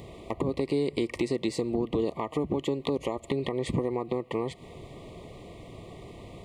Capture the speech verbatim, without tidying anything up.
আঠারো থেকে একত্রিশে ডিসেম্বর দু হাজার আঠারো পর্যন্ত ড্রাফটিং ট্রান্সফারের মাধ্যমে ট্রান্স